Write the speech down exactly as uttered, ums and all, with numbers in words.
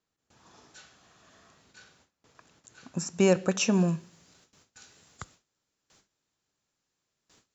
сбер почему